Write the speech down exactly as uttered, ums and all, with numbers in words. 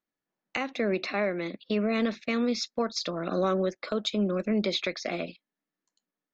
After retirement, he ran a family sports store along with coaching Northern Districts A.